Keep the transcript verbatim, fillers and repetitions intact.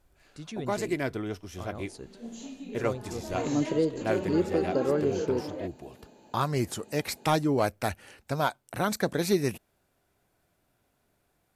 Onkohan sekin näytellyt joskus jossakin erottisissa näytelmissä ja sitten sukupuolta? Amitsu, eikö tajua, että tämä Ranskan presidentti